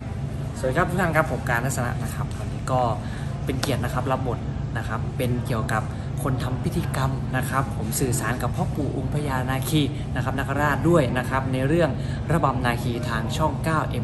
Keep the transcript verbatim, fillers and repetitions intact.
สวัสดีครับทุกท่านครับผมการทัศนะนะครับวันนี้ก็เป็นเกียรตินะครับรับบทนะครับเป็นเกี่ยวกับคนทำพิธีกรรมนะครับผมสื่อสารกับพ่อปู่องค์พญานาคีนะครับนาคราชด้วยนะครับในเรื่องระบำนาคีทางช่อง เก้า เอ็ม